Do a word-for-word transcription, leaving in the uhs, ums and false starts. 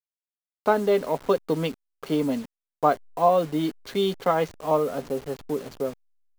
Tan then offered to make payment, but all the three tries all unsuccessful as well.